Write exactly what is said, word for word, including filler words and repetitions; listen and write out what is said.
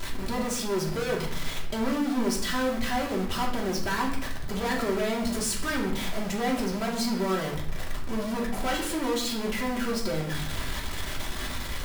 Yes, he was big, and when he was tied tight and popped on his back, the jackal ran to the spring and drank as much as he wanted. When he had quite finished, he returned to his den.